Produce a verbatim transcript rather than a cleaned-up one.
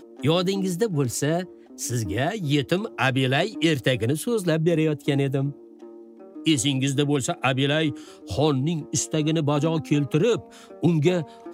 Yodingizda bo'lsa, sizga yetim Abilay ertagini so'zlab berayotgan edim. Esingizda bo'lsa, Abilay xonning istagini bajo keltirib, unga